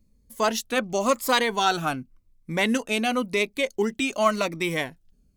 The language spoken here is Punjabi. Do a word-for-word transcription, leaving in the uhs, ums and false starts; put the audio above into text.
ਫਰਸ਼ 'ਤੇ ਬਹੁਤ ਸਾਰੇ ਵਾਲ ਹਨ। ਮੈਨੂੰ ਇਹਨਾਂ ਨੂੰ ਦੇਖ ਕੇ ਉਲਟੀ ਆਉਣ ਲੱਗਦੀ ਹੈ।